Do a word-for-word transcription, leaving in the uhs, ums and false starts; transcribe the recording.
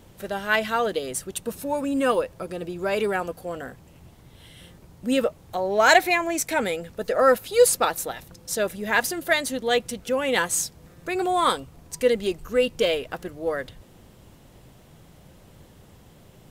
for the high holidays, which before we know it are going to be right around the corner. We have a lot of families coming, but there are a few spots left. So if you have some friends who'd like to join us, bring them along. It's going to be a great day up at Ward.